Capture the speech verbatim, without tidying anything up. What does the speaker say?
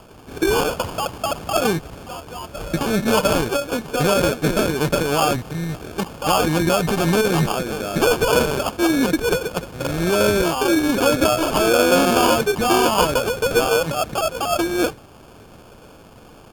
Wow, you're going to the moon. Oh, God.